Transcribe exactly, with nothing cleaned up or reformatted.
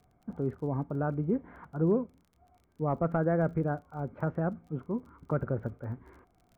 तो इसको वहाँ पर ला दीजिए और वो वापस आ जाएगा, फिर अच्छा से आप उसको कट कर सकते हैं।